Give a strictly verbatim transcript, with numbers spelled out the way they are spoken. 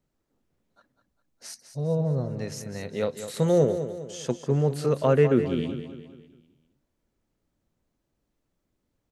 そうなんですね。いや、その食物アレルギー